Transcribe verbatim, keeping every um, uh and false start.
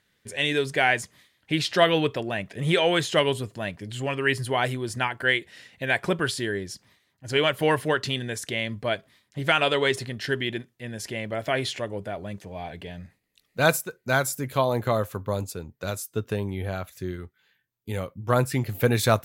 any of those guys, he struggled with the length, and he always struggles with length. It's just one of the reasons why he was not great in that Clippers series. And so he went four of fourteen in this game, but he found other ways to contribute in, in this game. But I thought he struggled with that length a lot again. That's the, that's the calling card for Brunson. That's the thing you have to, you know, Brunson can finish out